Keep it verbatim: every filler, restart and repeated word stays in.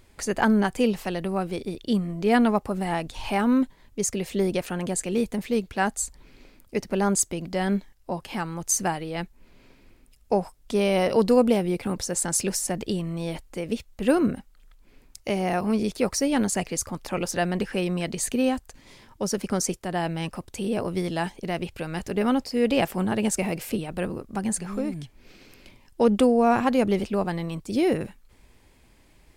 Också ett annat tillfälle, då var vi i Indien och var på väg hem. Vi skulle flyga från en ganska liten flygplats ute på landsbygden och hem mot Sverige. Och, och då blev ju kronprinsessan slussad in i ett V I P-rum. Hon gick ju också igenom säkerhetskontroll och sådär, men det sker ju mer diskret. Och så fick hon sitta där med en kopp te och vila i det här V I P-rummet. Och det var något ur det, för hon hade ganska hög feber och var ganska sjuk. Mm. Och då hade jag blivit lovad en intervju.